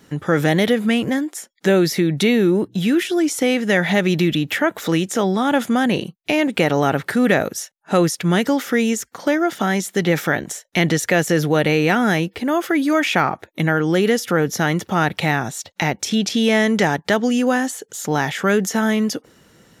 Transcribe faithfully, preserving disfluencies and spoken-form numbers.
preventative maintenance? Those who do usually save their heavy-duty truck fleets a lot of money and get a lot of kudos. Host Michael Fries clarifies the difference and discusses what A I can offer your shop in our latest Road Signs podcast at ttn dot w s slash road signs.